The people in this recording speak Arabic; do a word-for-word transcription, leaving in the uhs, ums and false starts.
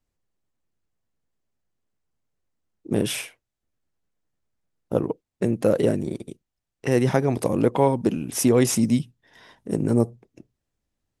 ماشي. حلو. انت يعني هي دي حاجة متعلقة بالسي اي سي دي، ان انا